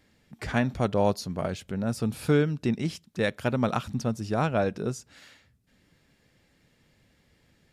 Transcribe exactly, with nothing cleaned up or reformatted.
Kein Pardon zum Beispiel. Ne? So ein Film, den ich, der gerade mal achtundzwanzig Jahre alt ist,